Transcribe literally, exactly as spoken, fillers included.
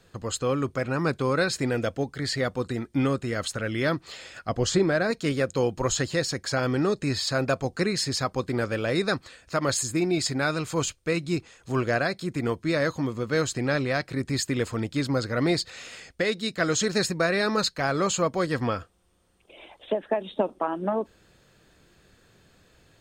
Αποστόλου, περνάμε τώρα στην ανταπόκριση από την Νότια Αυστραλία. Από σήμερα και για το προσεχές εξάμηνο, τις ανταποκρίσεις από την Αδελαΐδα θα μας τις δίνει η συνάδελφος Πέγγι Βουλγαράκη, την οποία έχουμε βεβαίως στην άλλη άκρη της τηλεφωνικής μας γραμμής. Πέγγι, καλώς ήρθες στην παρέα μας. Καλό σου απόγευμα. Σε ευχαριστώ, Πάνο.